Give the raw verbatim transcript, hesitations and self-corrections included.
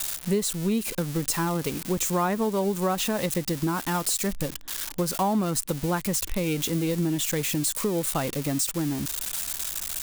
This week of brutality, which rivaled old Russia if it did not outstrip it, was almost the blackest page in the administration's cruel fight against women.